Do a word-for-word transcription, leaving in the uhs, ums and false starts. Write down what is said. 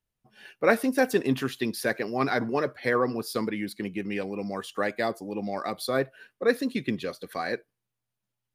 But I think that's an interesting second one. I'd want to pair him with somebody who's going to give me a little more strikeouts, a little more upside, but I think you can justify it.